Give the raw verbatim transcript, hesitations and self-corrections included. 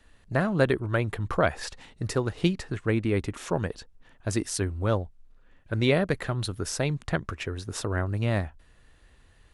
Now let it remain compressed until the heat has radiated from it, as it soon will, and the air becomes of the same temperature as the surrounding air.